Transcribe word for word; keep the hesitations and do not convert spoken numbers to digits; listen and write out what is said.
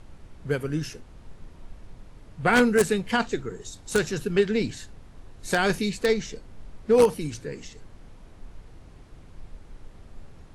revolution. Boundaries and categories such as the Middle East, Southeast Asia, Northeast Asia,